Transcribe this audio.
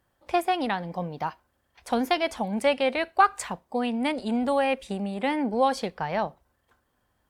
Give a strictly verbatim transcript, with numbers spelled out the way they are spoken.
태생이라는 겁니다. 전 세계 정제계를 꽉 잡고 있는 인도의 비밀은 무엇일까요?